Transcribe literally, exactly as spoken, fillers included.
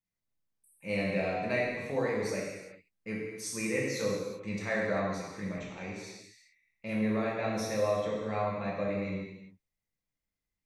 And, uh, the night before, it was, like it sleeted, so the entire ground was, like, pretty much ice, and we were running down this hill, I was joking around with my buddy named